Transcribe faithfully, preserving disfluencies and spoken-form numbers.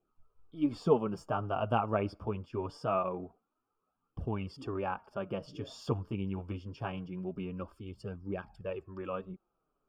you sort of understand that at that race point you're so poised to react. I guess just something in your vision changing will be enough for you to react without even realising.